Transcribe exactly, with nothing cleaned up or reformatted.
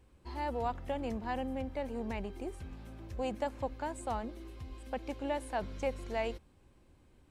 I have worked on environmental humanities with the focus on particular subjects like